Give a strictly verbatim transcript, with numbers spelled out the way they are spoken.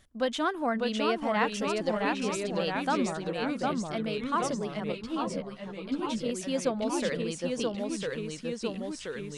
But John Hornby may have had access to the previously made thumb mark of Rubens and may possibly have obtained it, in which case he is almost certainly the thief.